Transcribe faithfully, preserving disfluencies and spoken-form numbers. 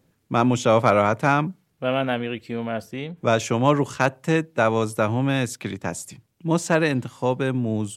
من مشتاق فراحتم و من امیر کیومرثی و شما رو خط دوازدهم اسکریت هستیم. ما سر انتخاب موضوع